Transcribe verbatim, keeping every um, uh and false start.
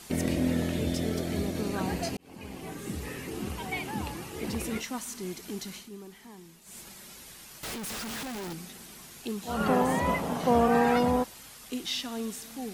It's communicated in a variety of ways. It is entrusted into human hands. Is proclaimed in human. It shines forth.